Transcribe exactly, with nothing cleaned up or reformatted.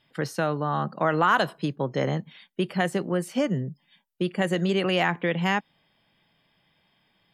for so long, or a lot of people didn't, because it was hidden, because immediately after it happened,